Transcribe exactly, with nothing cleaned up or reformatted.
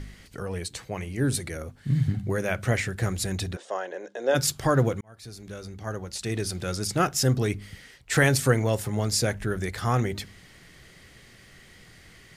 early as twenty years ago, mm-hmm. where that pressure comes in to define. And, and that's part of what Marxism does and part of what statism does. It's not simply transferring wealth from one sector of the economy to